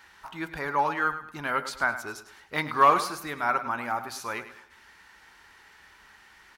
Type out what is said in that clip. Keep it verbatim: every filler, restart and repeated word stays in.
After you've paid all your, you know, expenses, and gross is the amount of money, obviously,